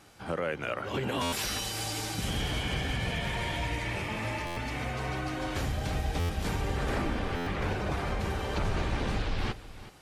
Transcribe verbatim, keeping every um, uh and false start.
Райнер. Райнер.